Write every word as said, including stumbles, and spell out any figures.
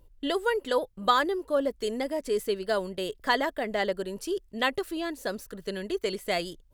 లువ్వన్ట్లో, బాణంకోల తిన్నగా చేసేవిగా ఉండే కళాఖండాల గురించి నటుఫియాన్ సంస్కృతి నుండి తెలిశాయి.